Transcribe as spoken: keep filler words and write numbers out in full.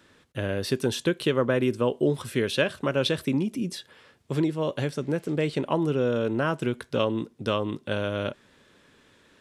uh, zit een stukje waarbij hij het wel ongeveer zegt, maar daar zegt hij niet iets, of in ieder geval heeft dat net een beetje een andere nadruk dan, dan uh,